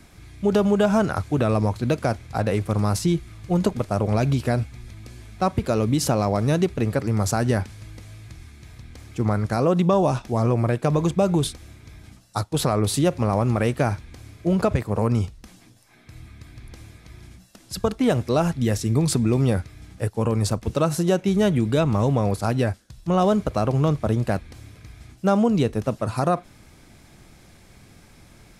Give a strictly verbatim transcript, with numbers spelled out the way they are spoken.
Mudah-mudahan aku dalam waktu dekat ada informasi untuk bertarung lagi kan. Tapi kalau bisa lawannya di peringkat lima saja. Cuman kalau di bawah, walau mereka bagus-bagus, aku selalu siap melawan mereka, ungkap Eko Roni. Seperti yang telah dia singgung sebelumnya, Eko Roni Saputra sejatinya juga mau-mau saja melawan petarung non peringkat. Namun dia tetap berharap